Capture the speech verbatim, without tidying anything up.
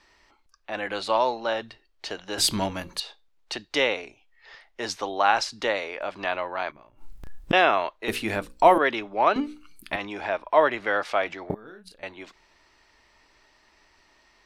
And it has all led to this moment. Today is the last day of NaNoWriMo. Now, if you have already won, and you have already verified your words, and you've